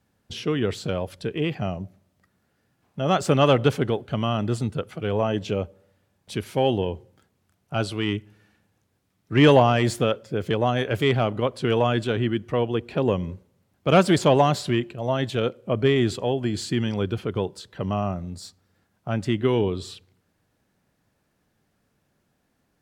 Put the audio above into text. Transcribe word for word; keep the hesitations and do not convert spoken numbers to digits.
show yourself to Ahab. Now that's another difficult command, isn't it, for Elijah to follow, as we realize that if, Eli- if Ahab got to Elijah, he would probably kill him. But as we saw last week, Elijah obeys all these seemingly difficult commands, and he goes.